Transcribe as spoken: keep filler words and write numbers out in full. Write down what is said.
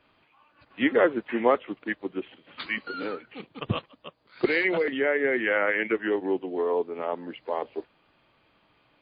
You guys are too much with people just sleeping in. But anyway, yeah, yeah, yeah. N W O ruled the world, and I'm responsible.